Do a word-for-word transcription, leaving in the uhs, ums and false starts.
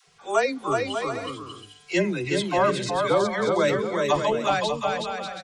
Labor in the his harvest. Go your way.